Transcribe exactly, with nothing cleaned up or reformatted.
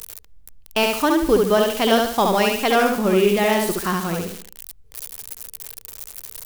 এখন ফুটবল খেলত সময় খেলৰ ঘড়ীৰ দ্বাৰা জোখা হয়।